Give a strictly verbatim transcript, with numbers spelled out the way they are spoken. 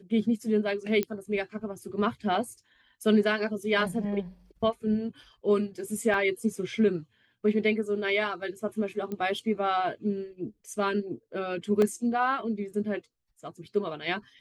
gehe ich nicht zu denen und sage so, hey, ich fand das mega kacke, was du gemacht hast, sondern die sagen einfach so, ja, es hat mich getroffen und es ist ja jetzt nicht so schlimm. Wo ich mir denke so, naja, weil das war zum Beispiel auch ein Beispiel, war, es waren äh, Touristen da und die sind halt, ist auch ziemlich dumm, aber naja,